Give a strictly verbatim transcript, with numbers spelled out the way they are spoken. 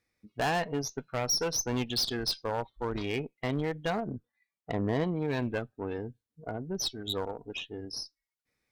that is the process. Then you just do this for all forty-eight, and you're done. And then you end up with uh, this result, which is